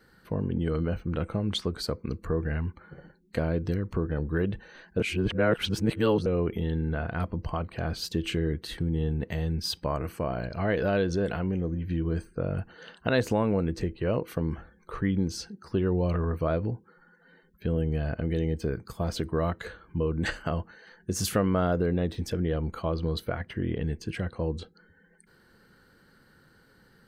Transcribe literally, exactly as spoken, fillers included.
forming U M F M dot com. Just look us up in the program guide there, program grid. So in uh, Apple Podcasts, Stitcher, TuneIn, and Spotify. All right, that is it. I'm going to leave you with uh, a nice long one to take you out from Creedence Clearwater Revival. Feeling uh, I'm getting into classic rock mode now. This is from uh, their nineteen seventy album Cosmos Factory, and it's a track called